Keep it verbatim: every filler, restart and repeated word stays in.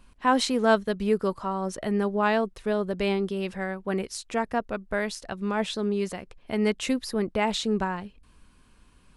How she loved the bugle calls and the wild thrill the band gave her when it struck up a burst of martial music and the troops went dashing by.